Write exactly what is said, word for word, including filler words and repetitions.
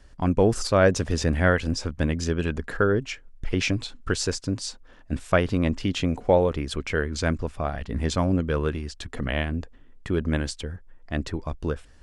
On both sides of his inheritance have been exhibited the courage, patience, persistence, and fighting and teaching qualities which are exemplified in his own abilities to command, to administer, and to uplift.